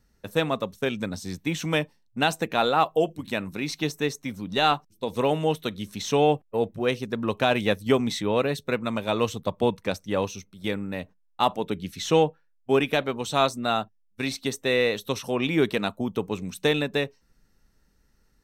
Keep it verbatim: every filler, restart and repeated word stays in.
θέματα που θέλετε να συζητήσουμε. Να είστε καλά όπου και αν βρίσκεστε, στη δουλειά, στο δρόμο, στον Κηφισό, όπου έχετε μπλοκάρει για δυόμιση ώρες. Πρέπει να μεγαλώσω τα podcast για όσους πηγαίνουν από τον Κηφισό. Μπορεί κάποιοι από εσάς να βρίσκεστε στο σχολείο και να ακούτε όπως μου στέλνετε.